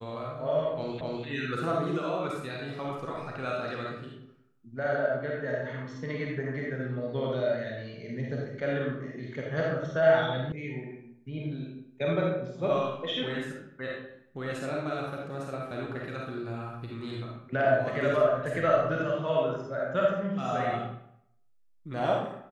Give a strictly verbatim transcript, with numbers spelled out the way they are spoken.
اه. والله والله هي المسافة بعيدة اه، بس يعني ايه، حاول تروحها كده هتعجبك اكيد. لا لا بجد يعني، انت حمستني جدا جدا للموضوع ده، يعني ان انت بتتكلم الكافيهات نفسها على النيل والنيل جنبك بالظبط اه مباشر. ويا س... ويا ويا سلام بقى لو خدت مثلا فلوكة كده في ال... في النيل بقى لا انت كده وقضيت بقى، انت كده الصيف. قضيتها خالص بقى. انت بقى بتفهم في السباحه؟ آه. نعم.